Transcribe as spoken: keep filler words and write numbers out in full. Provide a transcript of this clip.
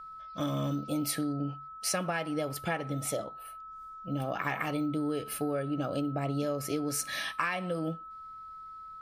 um, into somebody that was proud of themselves. You know, I, I didn't do it for, you know, anybody else. It was, I knew